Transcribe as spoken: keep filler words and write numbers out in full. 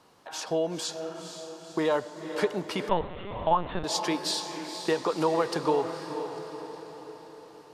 Homes, we are putting people onto the streets. They've got nowhere to go.